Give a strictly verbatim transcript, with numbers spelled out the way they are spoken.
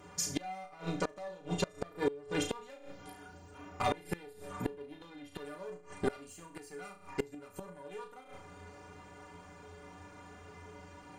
ya han tratado muchas partes de nuestra historia. A veces, dependiendo del historiador, la visión que se da es de una forma o de otra.